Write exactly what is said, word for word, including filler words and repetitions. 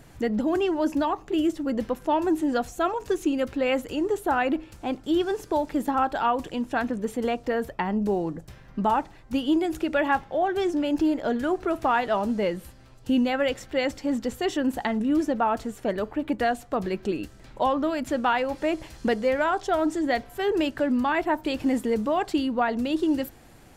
that Dhoni was not pleased with the performances of some of the senior players in the side and even spoke his heart out in front of the selectors and board. But the Indian skipper have always maintained a low profile on this. He never expressed his decisions and views about his fellow cricketers publicly. Although it's a biopic, but there are chances that filmmaker might have taken his liberty while making the